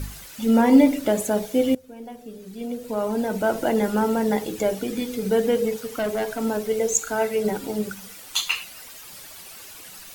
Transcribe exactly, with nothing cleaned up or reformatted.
Jumanne tutasafiri kwenda kijijini kuwaona baba na mama na itabidi tubebe vitu kadhaa kama vile sukari na unga.